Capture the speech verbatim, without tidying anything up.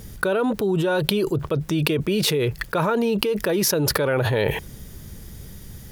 करम पूजा की उत्पत्ति के पीछे कहानी के कई संस्करण हैं।